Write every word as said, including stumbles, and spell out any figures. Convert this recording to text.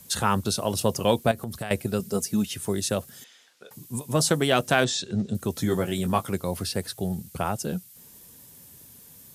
schaamtes, alles wat er ook bij komt kijken, dat, dat hield je voor jezelf. Was er bij jou thuis een, een cultuur waarin je makkelijk over seks kon praten?